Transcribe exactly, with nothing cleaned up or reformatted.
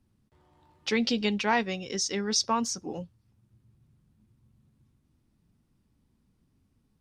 Drinking and driving is irresponsible.